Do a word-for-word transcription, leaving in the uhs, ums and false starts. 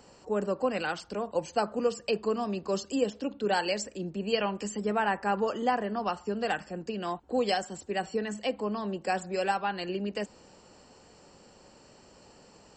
acuerdo con el astro, obstáculos económicos y estructurales impidieron que se llevara a cabo la renovación del argentino, cuyas aspiraciones económicas violaban el límite